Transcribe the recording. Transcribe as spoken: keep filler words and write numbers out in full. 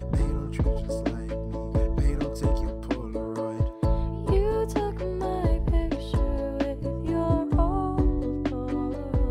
They don't treat you just like me. They don't take your Polaroid. You took my